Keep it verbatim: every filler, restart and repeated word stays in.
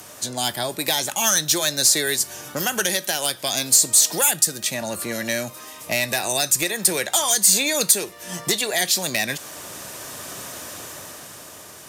Lock. I hope you guys are enjoying this series. Remember to hit that like button, subscribe to the channel if you're new, and uh, let's get into it. Oh, it's YouTube. Did you actually manage?